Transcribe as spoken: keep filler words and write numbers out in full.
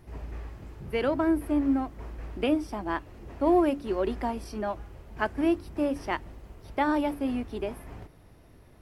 ゼロばん線の電車は当駅折り返しの各駅停車北綾瀬行きです。